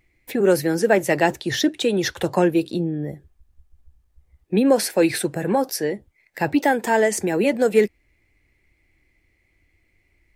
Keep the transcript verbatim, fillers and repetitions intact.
Potrafił rozwiązywać zagadki szybciej niż ktokolwiek inny. Mimo swoich supermocy, kapitan Thales miał jedno wielkie